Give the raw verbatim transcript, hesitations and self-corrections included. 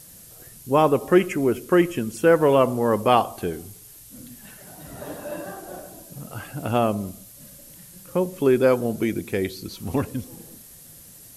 While the preacher was preaching, several of them were about to. Um, hopefully that won't be the case this morning.